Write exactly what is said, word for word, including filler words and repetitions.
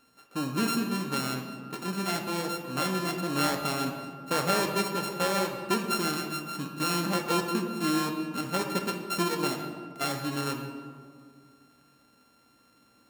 who recently ran the Indianapolis Monumental Marathon for her District four Big Team to join her O T Q and her ticket to Atlanta, as you know.